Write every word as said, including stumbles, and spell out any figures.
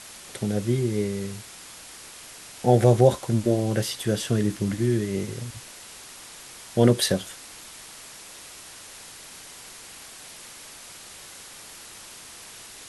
à ton avis, et on va voir comment la situation elle évolue et on observe.